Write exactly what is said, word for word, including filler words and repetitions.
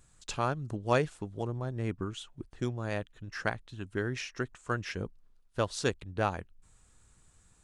At the time, the wife of one of my neighbors, with whom I had contracted a very strict friendship, fell sick and died.